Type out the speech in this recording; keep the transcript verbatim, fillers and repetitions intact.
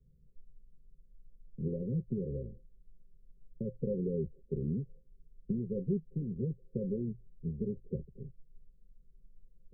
Глава первая. Отправляясь в круиз, не забудьте взять с собой взрывчатку.